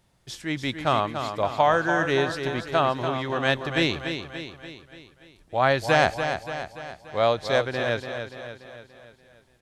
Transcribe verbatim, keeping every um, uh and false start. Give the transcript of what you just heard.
History becomes, the harder it is to become who you were meant to be. Why is that? Well, it's evident as